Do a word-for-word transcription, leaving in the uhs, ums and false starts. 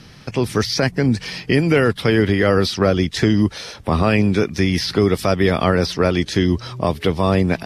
For second in their Toyota Yaris Rally two behind the Skoda Fabia R S Rally two of Divine